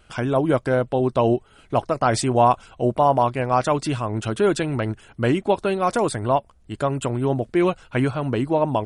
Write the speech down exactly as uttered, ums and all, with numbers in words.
喺紐約嘅報道，洛德大使話，奧巴馬嘅亞洲之行除咗要證明美國對亞洲嘅承諾，而更重要嘅目標咧係要向美國嘅盟